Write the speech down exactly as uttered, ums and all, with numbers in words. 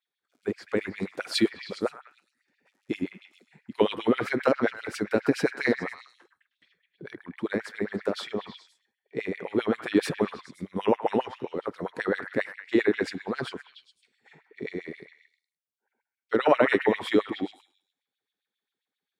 de experimentación, ¿verdad? Y, y cuando tú me presentaste, me presentaste ese tema de cultura de experimentación, eh, obviamente yo decía, bueno, no lo conozco, ¿verdad? Tengo que ver qué quiere decir con eso. Eh, pero ahora que he conocido tu,